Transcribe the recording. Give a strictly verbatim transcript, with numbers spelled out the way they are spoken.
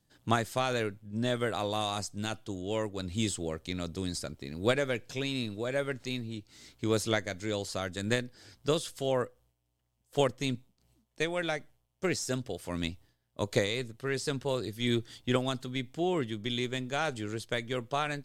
My father never allowed us not to work when he's working or doing something. Whatever cleaning, whatever thing, he, he was like a drill sergeant. Then those four, four things, they were like pretty simple for me. Okay, pretty simple. If you, you don't want to be poor, you believe in God, you respect your parents,